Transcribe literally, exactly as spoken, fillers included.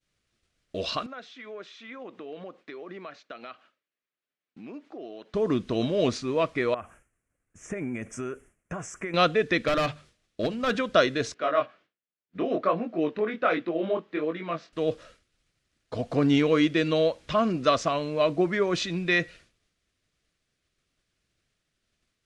お話をしようと思っておりましたが、婿を取ると申すわけは、先月助けが出てから女所帯ですから、どうか婿を取りたいと思っておりますと、ここにおいでの丹座さんはご病身で、